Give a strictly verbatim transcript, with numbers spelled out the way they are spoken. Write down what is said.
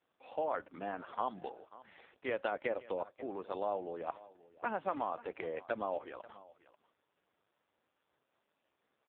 Hard Man Humble tietää kertoa kuuluisa laulu ja vähän samaa tekee tämä ohjelma.